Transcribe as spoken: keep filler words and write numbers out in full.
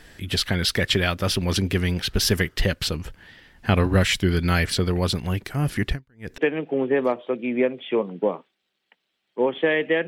you just kind of sketch it out. Dustin wasn't giving specific tips of how to rush through the knife, so there wasn't like, oh, if you're tempering it. 때는 공세 맞서기 위한 지원과 러시아에 대한